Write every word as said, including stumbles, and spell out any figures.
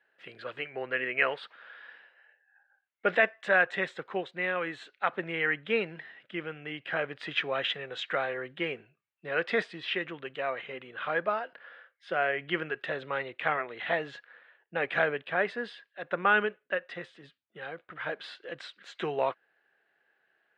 things, I think, more than anything else. But that uh, test, of course, now is up in the air again, given the COVID situation in Australia again. Now, the test is scheduled to go ahead in Hobart, so given that Tasmania currently has no COVID cases, at the moment, that test is, you know, perhaps it's still like